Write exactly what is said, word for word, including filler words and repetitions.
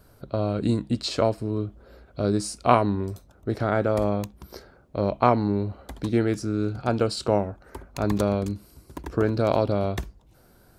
uh, in each of uh, this arm, we can add a, a arm begin with underscore and um, print out a